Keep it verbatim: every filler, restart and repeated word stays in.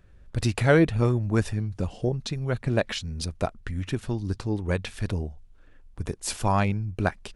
but he carried home with him the haunting recollections of that beautiful little red fiddle, with its fine black